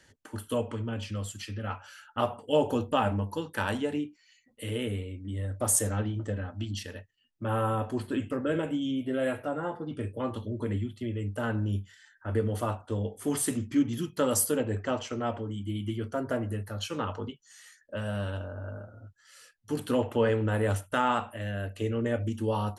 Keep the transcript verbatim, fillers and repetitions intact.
Purtroppo immagino succederà a- o col Parma o col Cagliari e eh, passerà l'Inter a vincere. Ma purtro- il problema di- della realtà Napoli, per quanto comunque negli ultimi vent'anni abbiamo fatto forse di più di tutta la storia del calcio Napoli, dei- degli ottanta anni del calcio Napoli, eh, purtroppo è una realtà eh, che non è abituata